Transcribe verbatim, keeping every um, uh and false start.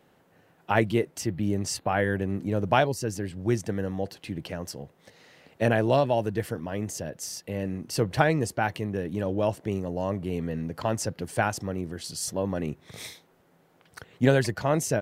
I get to be inspired. And, you know, the Bible says there's wisdom in a multitude of counsel. And I love all the different mindsets. And so tying this back into, you know, wealth being a long game and the concept of fast money versus slow money, you know, there's a concept